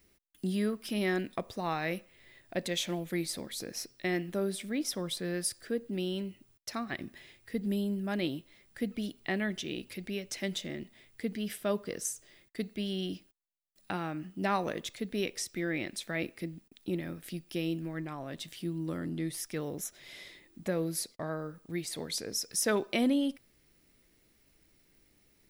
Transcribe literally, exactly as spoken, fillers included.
you can apply additional resources. And those resources could mean time, could mean money, could be energy, could be attention, could be focus, could be um, knowledge, could be experience, right? Could, you know, if you gain more knowledge, if you learn new skills, those are resources. So any